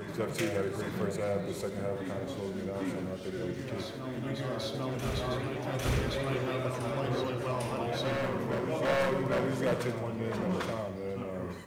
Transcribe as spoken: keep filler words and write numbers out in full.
Exact team had a great first half. The second half kind of slowed me down, so I'm not thinking that was the case. Uh, we got ten one minutes at a time, man. Uh,